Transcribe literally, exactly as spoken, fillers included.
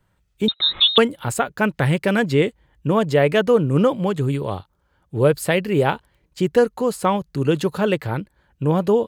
ᱤᱧ ᱵᱟᱹᱧ ᱟᱥᱟᱜ ᱠᱟᱱ ᱛᱟᱦᱮᱸ ᱠᱟᱱᱟ ᱡᱮ ᱱᱚᱶᱟ ᱡᱟᱭᱜᱟ ᱫᱚ ᱱᱩᱱᱟᱹᱜ ᱢᱚᱸᱡ ᱦᱩᱭᱩᱜᱼᱟ ᱾ ᱳᱣᱮᱵᱥᱟᱭᱤᱴ ᱨᱮᱭᱟᱜ ᱪᱤᱛᱟᱹᱨ ᱠᱚ ᱥᱟᱶ ᱛᱩᱞᱟᱹᱡᱚᱠᱷᱟ ᱞᱮᱠᱷᱟᱱ ᱱᱚᱶᱟ ᱫᱚ